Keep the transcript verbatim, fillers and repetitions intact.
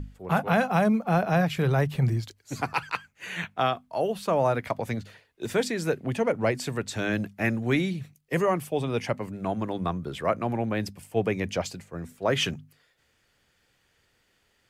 For what I, I, I'm, I actually like him these days. uh, also, I'll add a couple of things. The first is that we talk about rates of return, and we everyone falls into the trap of nominal numbers, right? Nominal means before being adjusted for inflation.